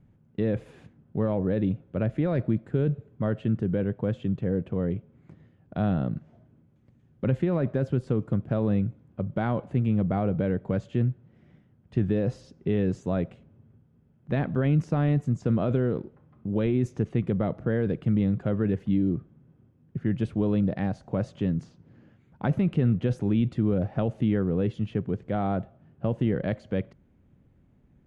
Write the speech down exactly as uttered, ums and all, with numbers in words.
if we're all ready. But I feel like we could march into better question territory. Um, but I feel like that's what's so compelling about thinking about a better question to this is like that brain science and some other ways to think about prayer that can be uncovered if you if you're just willing to ask questions, I think can just lead to a healthier relationship with God, healthier expect